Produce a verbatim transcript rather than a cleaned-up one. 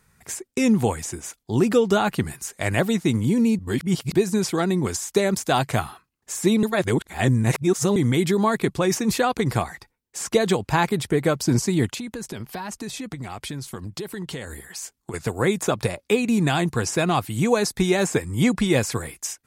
invoices, legal documents, and everything you need for business running with Stamps dot com. Seamless and the only major marketplace and shopping cart. Schedule package pickups and see your cheapest and fastest shipping options from different carriers, with rates up to eighty-nine percent off U S P S and U P S rates.